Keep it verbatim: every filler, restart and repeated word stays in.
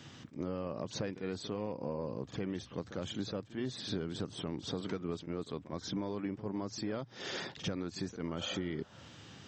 საინტერესო თემის თქვა გაშლისათვის, ვისაც რომ საზოგადოებას მივაწოდოთ მაქსიმალური ინფორმაცია ჩანვერთ სისტემაში